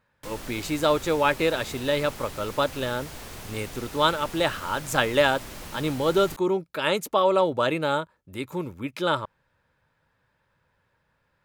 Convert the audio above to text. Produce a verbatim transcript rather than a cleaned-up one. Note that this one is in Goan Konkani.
अपेशी जावचे वाटेर आशिल्ल्या ह्या प्रकल्पांतल्यान नेतृत्वान आपले हात झाडल्यात आनी मदत करूंक कांयच पावलां उबारिना देखून विटलां हांव.